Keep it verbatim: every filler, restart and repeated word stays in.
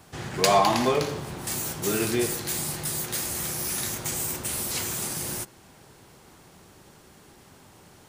Rumble, a little bit.